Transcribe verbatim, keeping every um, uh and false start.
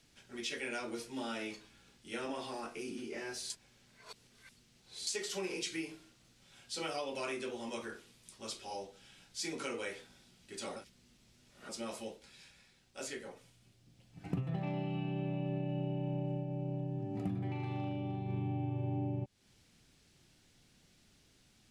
I'm going to be checking it out with my Yamaha A E S six twenty H P semi-hollow body double humbucker Les Paul single cutaway guitar. That's a mouthful. Let's get going.